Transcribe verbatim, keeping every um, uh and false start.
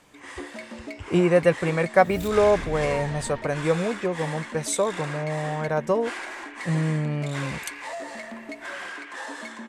Y desde el primer capítulo pues me sorprendió mucho cómo empezó, cómo era todo. Mm,